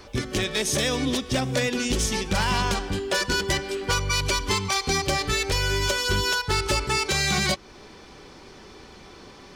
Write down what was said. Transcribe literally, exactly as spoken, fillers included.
y te deseo mucha felicidad.